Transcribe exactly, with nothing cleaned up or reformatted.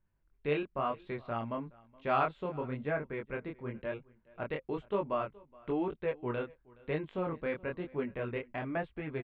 ਤਿਲ ਭਾਵ ਸੇਸਾਮਮ ਚਾਰ ਸੌ ਬਵੰਜਾ ਰੁਪਏ ਪ੍ਰਤੀ ਕੁਇੰਟਲ ਅਤੇ ਉਸ ਤੋਂ ਬਾਅਦ ਤੂਰ ਤੇ ਉੜਦ ਤਿੰਨ ਸੌ ਰੁਪਏ ਪ੍ਰਤੀ ਕੁਇੰਟਲ ਦੇ ਐੱਮ ਐੱਸ ਪੀ